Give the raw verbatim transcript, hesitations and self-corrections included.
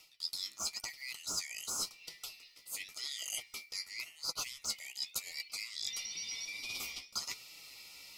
begins with the answers. From there, the rules transfer to third grade.